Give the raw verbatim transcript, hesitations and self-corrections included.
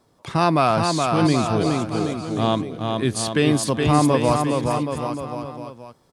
Palma, Palma swimming pool. Um, um, it's Spain's La Palma.